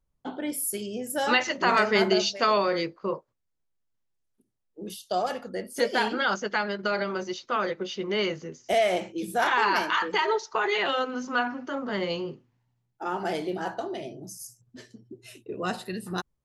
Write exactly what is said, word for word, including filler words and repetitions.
Não precisa. Mas você estava vendo histórico? O histórico dele, você tá, não, você tá vendo doramas históricos chineses? É, exatamente. Ah, até nos coreanos matam também. Ah, mas eles matam menos. Eu acho que eles matam